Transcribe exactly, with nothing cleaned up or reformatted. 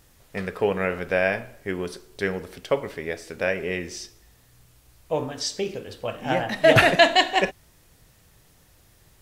in the corner over there, who was doing all the photography yesterday, is... Oh, I'm meant to speak at this point. Yeah. Uh, yeah.